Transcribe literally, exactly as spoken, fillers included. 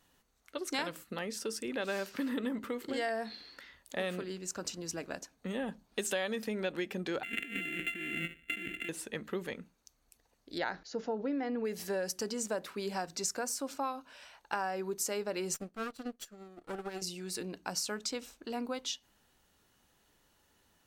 That's kind yeah. of nice to see that there have been an improvement. Yeah, and hopefully this continues like that. Yeah. Is there anything that we can do is improving? Yeah, so for women with the studies that we have discussed so far, I would say that it is important to always use an assertive language.